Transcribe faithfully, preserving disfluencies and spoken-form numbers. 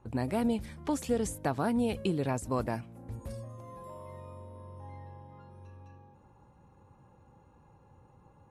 под ногами после расставания или развода.